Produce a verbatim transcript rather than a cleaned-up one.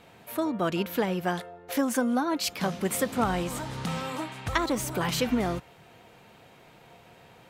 Full-bodied flavour fills a large cup with surprise. Add a splash of milk.